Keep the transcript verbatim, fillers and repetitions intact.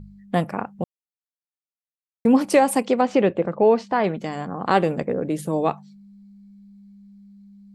なんか気持ちは先走るっていうかこうしたいみたいなのはあるんだけど理想は